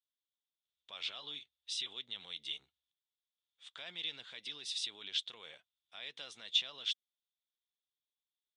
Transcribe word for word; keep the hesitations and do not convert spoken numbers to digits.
Пожалуй, сегодня мой день. В камере находилось всего лишь трое, а это означало, что